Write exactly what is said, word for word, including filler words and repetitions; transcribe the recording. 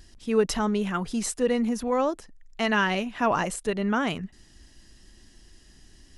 He would tell me how he stood in his world, and I how I stood in mine.